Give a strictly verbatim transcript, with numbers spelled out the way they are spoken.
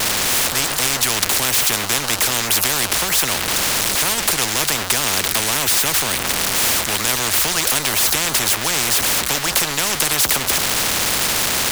The age-old question then becomes very personal. How could a loving God allow suffering? We'll never fully understand his ways, but we can know that his compassion